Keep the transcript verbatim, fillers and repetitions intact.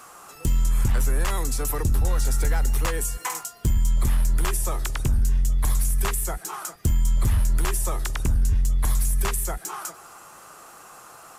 S A M just for the Porsche, I still got the place. Uh, Bliss up, uh, sticks up, uh, Bliss up, uh, sticks up.